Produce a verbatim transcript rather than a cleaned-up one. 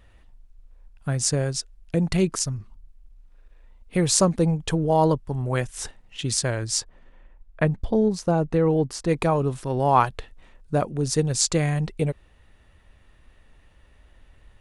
I says, and takes 'em. Here's something to wallop 'em with, she says, and pulls that there old stick out of the lot that was in a stand in a